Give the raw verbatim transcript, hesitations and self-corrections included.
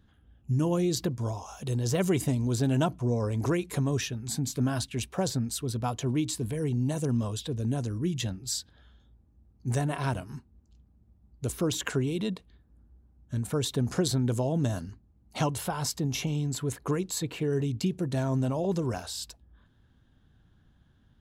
noised abroad, and as everything was in an uproar and great commotion, since the master's presence was about to reach the very nethermost of the nether regions, then Adam, the first created and first imprisoned of all men, held fast in chains with great security deeper down than all the rest,